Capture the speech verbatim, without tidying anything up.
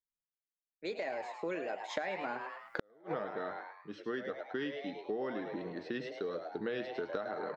videos hullab Shaima ka õunaga, mis võidab kõigi koolipingis istuvate meeste tähelepanu.